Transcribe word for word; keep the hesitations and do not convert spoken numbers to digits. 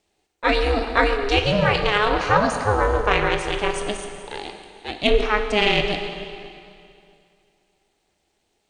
Are you are you gigging right now? How is coronavirus, I guess, is, uh, impacted